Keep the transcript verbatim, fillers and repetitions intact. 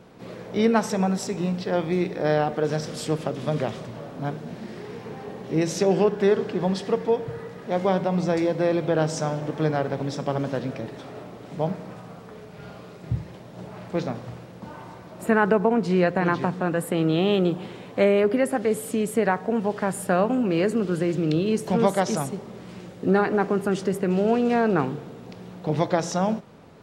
E na semana seguinte havia é, a presença do senhor Fábio Van Garten, né? Esse é o roteiro que vamos propor e aguardamos aí a deliberação do plenário da Comissão Parlamentar de Inquérito. Tá bom? Pois não. Senador, bom dia. Tainá Farfan, da C N N. É, eu queria saber se será convocação mesmo dos ex-ministros. Convocação. Se, na, na condição de testemunha, não. Convocação.